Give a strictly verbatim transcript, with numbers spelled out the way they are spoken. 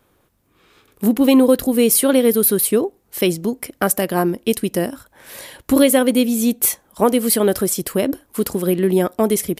Vous pouvez nous retrouver sur les réseaux sociaux, Facebook, Instagram et Twitter. Pour réserver des visites, rendez-vous sur notre site web, vous trouverez le lien en description.